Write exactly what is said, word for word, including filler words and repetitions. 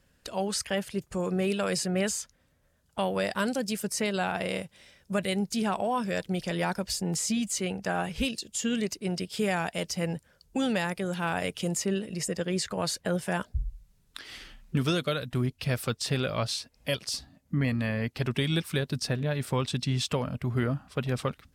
og skriftligt på mail og sms. Og øh, andre, de fortæller, øh, hvordan de har overhørt Michael Jacobsen sige ting, der helt tydeligt indikerer, at han udmærket har øh, kendt til Lisette Risgaards adfærd. Nu ved jeg godt, at du ikke kan fortælle os alt, men øh, kan du dele lidt flere detaljer i forhold til de historier, du hører fra de her folk?